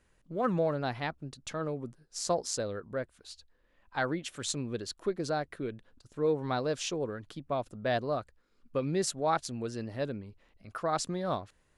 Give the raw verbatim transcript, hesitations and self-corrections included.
One morning I happened to turn over the salt cellar at breakfast. I reached for some of it as quick as I could to throw over my left shoulder and keep off the bad luck, but Miss Watson was in ahead of me and crossed me off.